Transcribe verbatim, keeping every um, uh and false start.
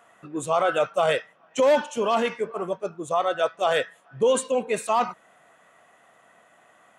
गुजारा जाता है, चौक चौराहे के ऊपर वक्त गुजारा जाता है, दोस्तों के साथ